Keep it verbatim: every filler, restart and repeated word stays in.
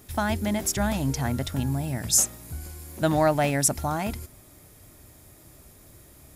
five minutes drying time between layers. The more layers applied,